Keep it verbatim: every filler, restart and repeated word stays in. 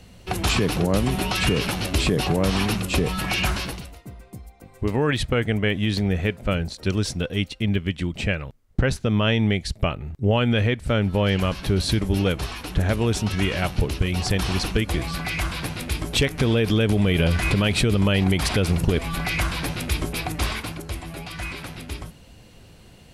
Check one, check, check one, check. We've already spoken about using the headphones to listen to each individual channel. Press the main mix button. Wind the headphone volume up to a suitable level to have a listen to the output being sent to the speakers. Check the L E D level meter to make sure the main mix doesn't clip.